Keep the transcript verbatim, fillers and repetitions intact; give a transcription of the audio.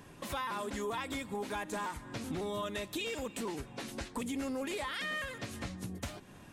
Faa ujuagi kukata, muone kiutu kujinunulia.